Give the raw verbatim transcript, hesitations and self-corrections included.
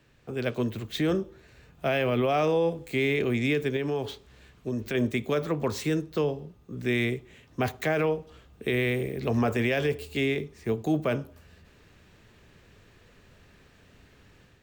de la construcción ha evaluado que hoy día tenemos un treinta y cuatro por ciento de más caro eh, los materiales que se ocupan